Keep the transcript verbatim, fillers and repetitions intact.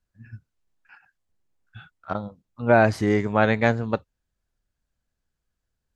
Eng- Enggak sih, kemarin kan sempet